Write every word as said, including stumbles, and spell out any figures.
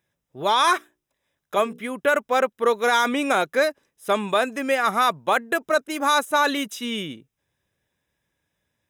वाह! कंप्यूटर पर प्रोग्रामिंगक सम्बन्धमे अहाँ बड्ड प्रतिभाशाली छी।